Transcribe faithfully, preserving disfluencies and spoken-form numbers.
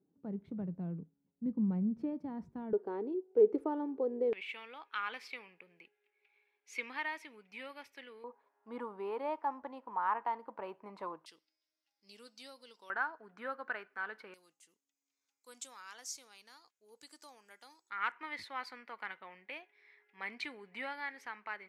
పరీక్ష పెడతాడు. మీకు మంచే చేస్తాడు కానీ ప్రతిఫలం పొందే విషయంలో ఆలస్యం ఉంటుంది. సింహరాశి ఉద్యోగస్తులు మీరు వేరే కంపెనీకి మారటానికి ప్రయత్నించవచ్చు. నిరుద్యోగులు కూడా ఉద్యోగ ప్రయత్నాలు చేయవచ్చు. కొంచెం ఆలస్యమైనా ఓపికతో ఉండటం, ఆత్మవిశ్వాసంతో కనుక ఉంటే మంచి ఉద్యోగాన్ని సంపాదించ